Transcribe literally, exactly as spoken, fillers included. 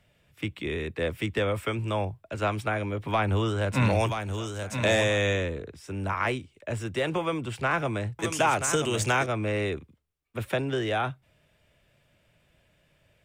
fik, øh, da jeg fik, da jeg var femten år. Altså ham snakker med på vejen herud her til morgen. Mm. Vejen herud her til morgen. Øh, så nej, altså det er an på, hvem du snakker med. Det er klart, sidder du og snakker med, hvad fanden ved jeg?